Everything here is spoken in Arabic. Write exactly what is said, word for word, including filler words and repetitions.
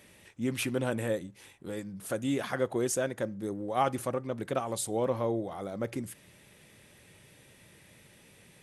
يمشي منها نهائي. فدي حاجه كويسه يعني. كان ب... وقعد يفرجنا قبل كده على صورها وعلى اماكن